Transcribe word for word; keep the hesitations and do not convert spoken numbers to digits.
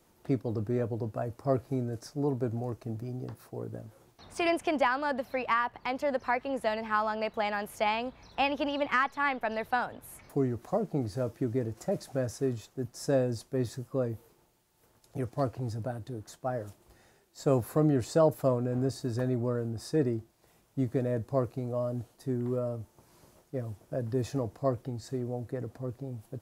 people to be able to buy parking that's a little bit more convenient for them. Students can download the free app, enter the parking zone and how long they plan on staying, and can even add time from their phones. Before your parking's up, you'll get a text message that says basically your parking's about to expire. So from your cell phone, and this is anywhere in the city, you can add parking on to uh, you know, additional parking so you won't get a parking a